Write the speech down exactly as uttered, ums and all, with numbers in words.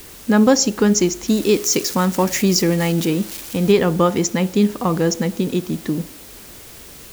Number sequence is T eight six one four three zero nine J and date of birth is nineteenth August nineteen eighty-two.